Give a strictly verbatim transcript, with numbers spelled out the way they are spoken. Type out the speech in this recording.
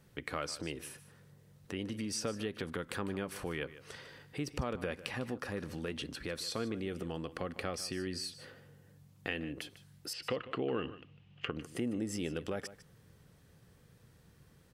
Mackay Smith, the interview subject I've got coming up for you. He's part of our cavalcade of legends. We have so many of them on the podcast series. And Scott Gorham from Thin Lizzy and the Black...